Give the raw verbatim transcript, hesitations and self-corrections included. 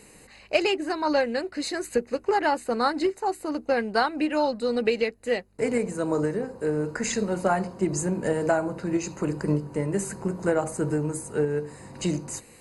El egzamalarının kışın sıklıkla rastlanan cilt hastalıklarından biri olduğunu belirtti. El egzamaları kışın özellikle bizim dermatoloji polikliniklerinde sıklıkla rastladığımız cilt